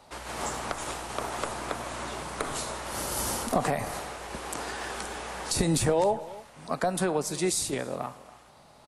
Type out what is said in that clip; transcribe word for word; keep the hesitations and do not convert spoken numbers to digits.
OK， 请求啊，干脆我直接写的啦。